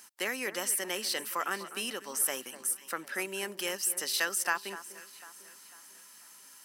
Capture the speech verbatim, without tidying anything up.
They're your destination for unbeatable savings, from premium gifts to show-stopping